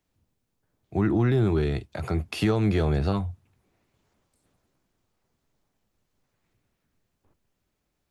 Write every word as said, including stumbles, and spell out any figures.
올, 올리는 왜 약간 귀염귀염해서?